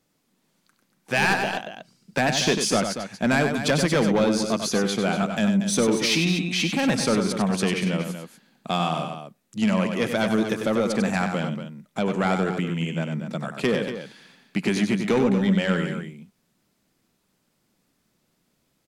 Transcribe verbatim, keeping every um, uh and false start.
That that shit sucks. And I Jessica was upstairs for that, and so she she kind of started this conversation of, uh, you know, like if ever if ever that's going to happen, I would rather it be me than than our kid, because you could go and remarry